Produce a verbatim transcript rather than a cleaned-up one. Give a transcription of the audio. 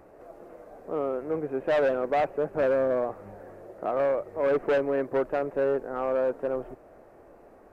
Bueno, nunca se sabe en el Barça, pero claro, hoy fue muy importante. Ahora tenemos